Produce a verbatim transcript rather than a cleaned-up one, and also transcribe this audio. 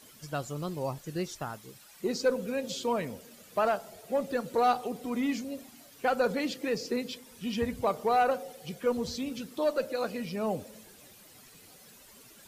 da zona norte do estado. Esse era o grande sonho, para contemplar o turismo cada vez crescente de Jericoacoara, de Camusim, de toda aquela região.